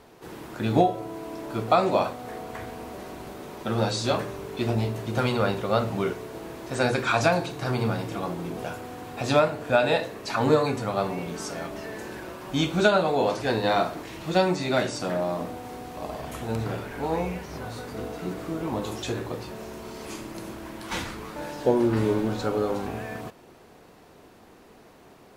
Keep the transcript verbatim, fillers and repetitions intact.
그리고 그 빵과 여러분 아시죠? 비타민, 비타민이 많이 들어간 물, 세상에서 가장 비타민이 많이 들어간 물입니다. 하지만 그 안에 장우영이 들어간 물이 있어요. 이 포장하는 방법 어떻게 하느냐, 포장지가 있어요. 어, 포장지가 있고 테이프를 먼저 붙여야 될 것 같아요. 어우, 얼굴이 잘못 나오네.